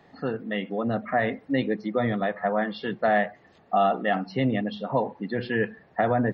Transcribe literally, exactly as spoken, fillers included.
是美国呢派内阁级官员来台湾是在啊两千年的时候，也就是台湾的